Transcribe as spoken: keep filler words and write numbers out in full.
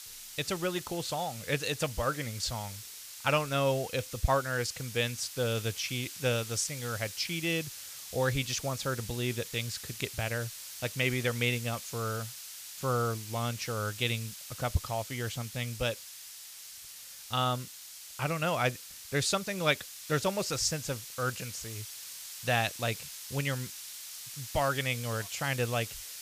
it's a really cool song. It's it's a bargaining song. I don't know if the partner is convinced the the cheat the the singer had cheated, or he just wants her to believe that things could get better. Like maybe they're meeting up for for lunch or getting a cup of coffee or something. But um, I don't know. I there's something like there's almost a sense of urgency that like when you're bargaining or trying to like